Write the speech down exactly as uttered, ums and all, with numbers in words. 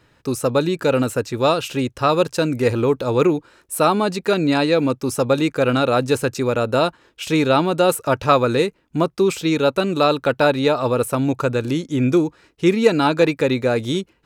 ಮತ್ತು ಸಬಲೀಕರಣ ಸಚಿವ ಶ್ರೀ ಥಾವರ್ ಚಂದ್ ಗೆಹ್ಲೋಟ್ ಅವರು ಸಾಮಾಜಿಕ ನ್ಯಾಯ ಮತ್ತು ಸಬಲೀಕರಣ ರಾಜ್ಯ ಸಚಿವರಾದ ಶ್ರೀ ರಾಮದಾಸ್ ಅಠಾವಲೆ ಮತ್ತು ಶ್ರೀ ರತನ್ ಲಾಲ್ ಕಟಾರಿಯಾ ಅವರ ಸಮ್ಮುಖದಲ್ಲಿ ಇಂದು ಹಿರಿಯ ನಾಗರಿಕರಿಗಾಗಿ